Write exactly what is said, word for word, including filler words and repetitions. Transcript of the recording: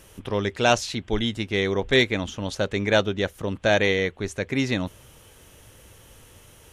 contro le classi politiche europee che non sono state in grado di affrontare questa crisi. Non...